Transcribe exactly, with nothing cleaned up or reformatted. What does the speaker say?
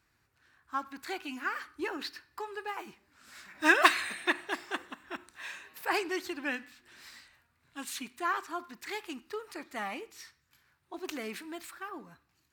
Had betrekking, ha? Joost, kom erbij. Fijn dat je er bent. Dat citaat had betrekking toentertijd op het leven met vrouwen.